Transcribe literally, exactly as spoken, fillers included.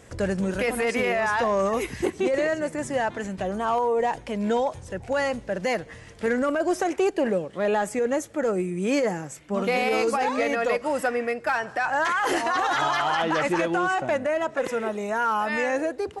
actores muy reconocidos todos, vienen a nuestra ciudad a presentar una obra que no se pueden perder. Pero no me gusta el título, Relaciones Prohibidas. Por ¿Qué? Dios que no le gusta, a mí me encanta. Ay, es que todo depende de la personalidad. A mí ese tipo